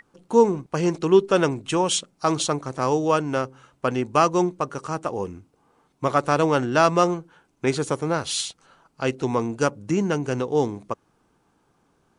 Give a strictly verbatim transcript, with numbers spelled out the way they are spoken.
Kung pahintulutan ng Diyos ang sangkatauhan na panibagong pagkakataon, makatarungan lamang na isa Satanas ay tumanggap din ng ganoong pag-